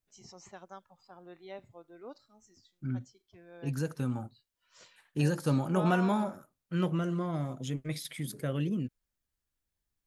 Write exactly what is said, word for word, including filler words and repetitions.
Ils s'en servent d'un pour faire le lièvre de l'autre, hein, c'est une Mm. pratique euh, assez Exactement. courante. Euh, Exactement. Normalement, Souvent, normalement, je m'excuse, Caroline.